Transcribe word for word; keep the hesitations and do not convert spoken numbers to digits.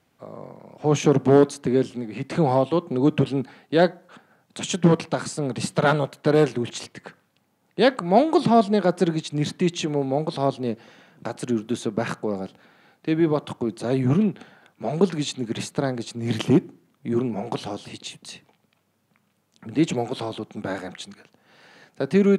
хуушур бууз тэгэл нэг хитгэн хоолууд нөгөөдөл нь яг зочид буудалд агсан ресторанууд дээр л үйлчилдэг. Яг Монгол хоолны газар гэж нэртэй ч юм уу Монгол хоолны газар ердөөсөө байхгүй байгаа л. Тэгээ би бодохгүй за ер нь Монгол гэж нэг ресторан гэж нэрлээд ер нь Монгол хоол хийж үзье. Мэдээж Монгол хоолууд нь байгаа юм чинь гэл. За тэр